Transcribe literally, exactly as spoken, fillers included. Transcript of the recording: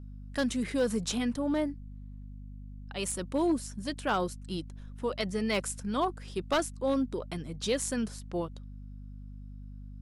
Can't you hear the gentleman? I suppose that roused it, for at the next knock he passed on to an adjacent spot.